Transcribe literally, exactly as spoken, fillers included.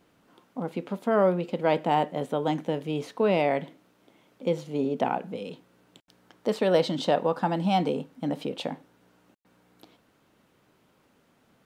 Or if you prefer, we could write that as the length of v squared is v dot v. This relationship will come in handy in the future.